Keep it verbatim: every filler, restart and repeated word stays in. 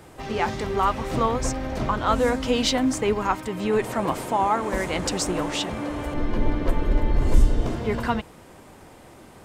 The active lava flows. On other occasions, they will have to view it from afar where it enters the ocean. You're coming